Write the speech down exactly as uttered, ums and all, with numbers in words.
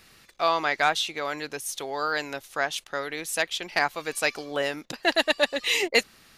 Oh my gosh, you go into the store and the fresh produce section, half of it's like limp. It's